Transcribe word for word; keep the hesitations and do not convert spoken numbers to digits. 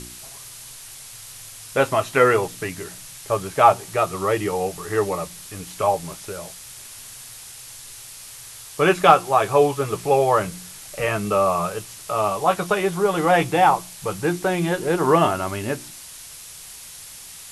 That's my stereo speaker, because it's got, got the radio over here what I've installed myself. But it's got like holes in the floor, and and uh, it's uh, like I say, it's really ragged out. But this thing, it, it'll run. I mean, it's